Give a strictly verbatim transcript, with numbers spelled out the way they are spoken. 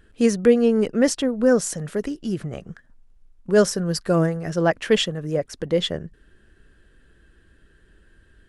He's bringing Mister Wilson for the evening. Wilson was going as electrician of the expedition.